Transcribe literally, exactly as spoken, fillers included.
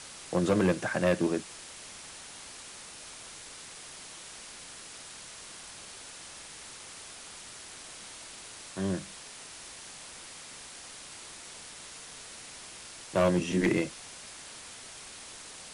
ونظام الامتحانات وكده. امم اه مش جي بي ايه.